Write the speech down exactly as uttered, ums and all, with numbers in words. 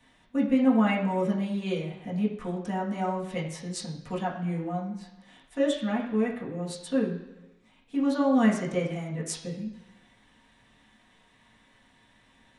We'd been away more than a year and he'd pulled down the old fences and put up new ones. First-rate work it was too. He was always a dead hand at spitting.